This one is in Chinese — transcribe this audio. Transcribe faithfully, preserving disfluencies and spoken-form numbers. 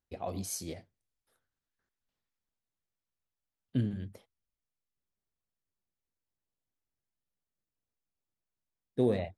聊一些。嗯，对。